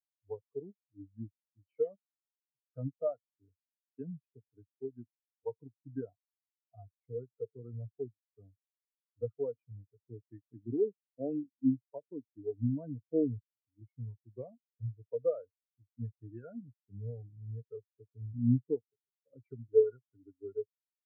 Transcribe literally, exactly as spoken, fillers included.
вокруг, здесь, сейчас, в контакте с тем, что происходит вокруг тебя. А человек, который находится захваченный какой-то игрой, он не в потоке, его внимание полностью включено туда, он западает в некой реальности, но мне кажется, это не то, о чем говорят, когда говорят